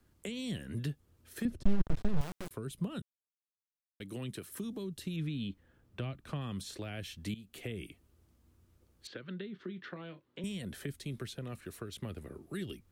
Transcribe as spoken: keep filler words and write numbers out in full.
and fifteen percent off the first month by going to FuboTV.com slash DK. Seven-day free trial and fifteen percent off your first month of a really